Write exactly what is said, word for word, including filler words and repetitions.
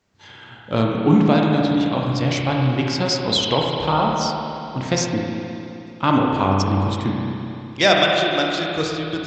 Ähm, und weil du natürlich auch 'n sehr spannenden Mix hast aus Stoffparts und festen Armor-Parts in den Kostümen. Ja, manche manche Kostüme